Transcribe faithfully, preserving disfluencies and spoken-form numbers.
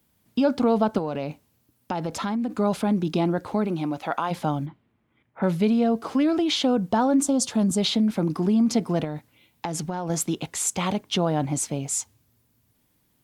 Il Trovatore, by the time the girlfriend began recording him with her iPhone. Her video clearly showed Balance's transition from gleam to glitter, as well as the ecstatic joy on his face.